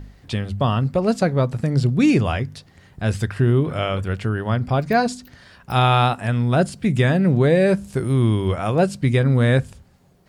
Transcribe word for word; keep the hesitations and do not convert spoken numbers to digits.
James Bond, but let's talk about the things we liked as the crew of the Retro Rewind podcast. Uh, and let's begin with, ooh, uh, let's begin with